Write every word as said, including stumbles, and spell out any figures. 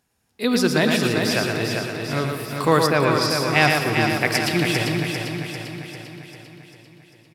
It was eventually accepted. Of course, that was after the execution.